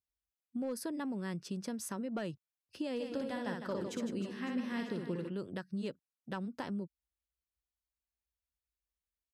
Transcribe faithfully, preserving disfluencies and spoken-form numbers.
Mùa xuân năm một nghìn chín trăm sáu mươi bảy, khi ấy tôi đang là cậu trung úy hai mươi hai tuổi của lực lượng đặc nhiệm, đóng tại mục